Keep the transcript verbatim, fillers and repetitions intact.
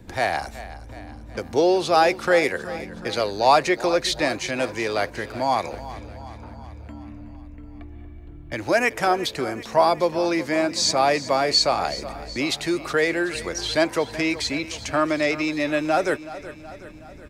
path. The bullseye crater is a logical extension of the electric model. And when it comes to improbable events side by side, these two craters with central peaks each terminating in another